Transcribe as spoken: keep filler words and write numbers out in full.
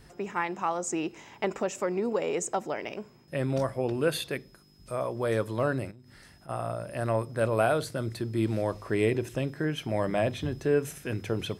behind policy and push for new ways of learning. A more holistic uh, way of learning uh, and uh, that allows them to be more creative thinkers, more imaginative in terms of